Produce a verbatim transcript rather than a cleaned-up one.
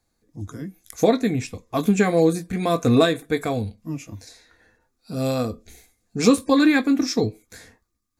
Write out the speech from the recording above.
Ok. Foarte mișto. Atunci am auzit prima dată live pe K unu. Așa. Uh, jos pălăria pentru show.